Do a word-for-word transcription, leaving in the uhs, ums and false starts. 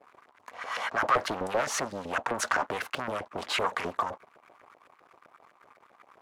Naproti mně sedí japonská pěvkyně Michio Keiko.